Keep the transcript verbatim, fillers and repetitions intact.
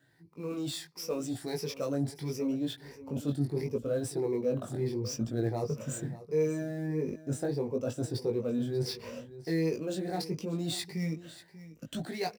num nicho que são as influências, que além de tuas amigas, começou tudo com a Rita Pereira, se eu não me engano, corrija-me se eu estiver errado. Uh, eu sei, já me contaste essa história várias vezes, uh, mas agarraste aqui um nicho que tu queria,